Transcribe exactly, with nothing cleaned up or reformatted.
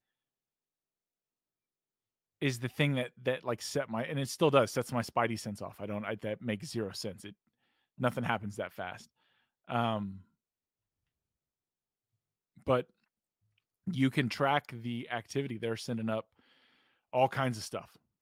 is the thing that, that like set my, and it still does, sets my spidey sense off. I don't, I, that makes zero sense. It, nothing happens that fast. Um, but you can track the activity. They're sending up all kinds of stuff.